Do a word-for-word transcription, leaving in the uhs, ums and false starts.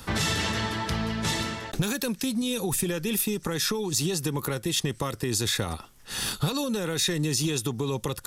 На гэтым тыдні ў Філадэльфіі прайшоў з'езд дэмакратычнай партыі ЗША. Галоўнае рашэнне з'езду было